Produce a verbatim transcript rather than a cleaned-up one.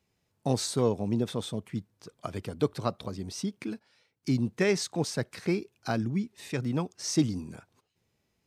en sort en mille neuf cent soixante-huit avec un doctorat de troisième cycle et une thèse consacrée à Louis-Ferdinand Céline.